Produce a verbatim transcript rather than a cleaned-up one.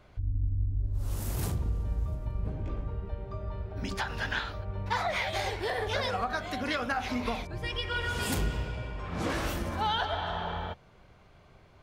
見たんだな。だから分かってくれよな、久美子。